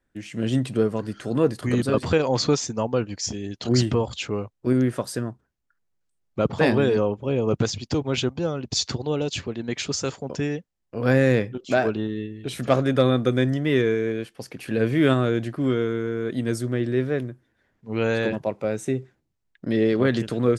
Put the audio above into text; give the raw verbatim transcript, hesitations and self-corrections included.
J'imagine qu'il doit y avoir des tournois, des trucs Oui, comme ça bah aussi. après, en soi, c'est normal vu que c'est truc Oui, sport, tu vois. oui, oui, forcément. Bah après, en Ouais, vrai, en vrai, on va pas se mytho. Moi, j'aime bien hein, les petits tournois là. Tu vois les mecs chauds s'affronter. ouais. Là, tu vois Bah, les. je vais parler d'un d'un animé, euh, je pense que tu l'as vu, hein, euh, du coup, euh, Inazuma Eleven, parce qu'on Ouais, n'en parle pas assez. Mais ouais, les ok. tournois